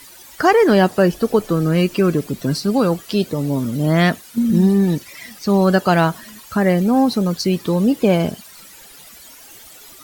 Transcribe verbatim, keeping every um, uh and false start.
彼のやっぱり一言の影響力ってのはすごい大きいと思うのね。うん。うん、そう、だから彼のそのツイートを見て、